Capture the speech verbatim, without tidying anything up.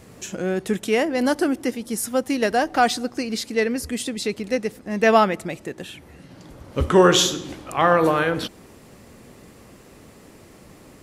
Türkiye ve NATO müttefiki sıfatıyla da karşılıklı ilişkilerimiz güçlü bir şekilde de devam etmektedir. Of course, our alliance